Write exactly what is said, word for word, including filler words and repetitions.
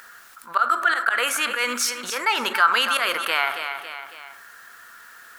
வகுப்புல கடைசி பெஞ்ச் என்ன இன்னைக்கு அமைதியா இருக்க?